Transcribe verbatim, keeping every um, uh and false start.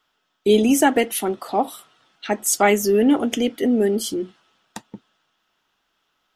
Elisabeth von Koch hat zwei Söhne und lebt in München.